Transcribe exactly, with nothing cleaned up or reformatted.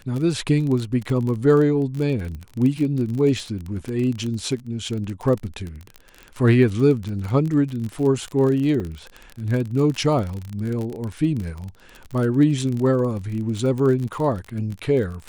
Now this king was become a very old man, weakened and wasted with age and sickness and decrepitude, for he had lived an hundred and fourscore years, and had no child, male or female, by reason whereof he was ever in cark and care